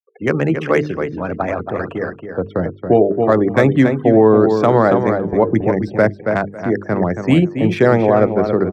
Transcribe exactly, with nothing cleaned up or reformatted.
You have many choices if you want to buy outdoor gear. That's right. Well, Harley, thank you for summarizing what we can expect at C X N Y C and sharing a lot of the sort of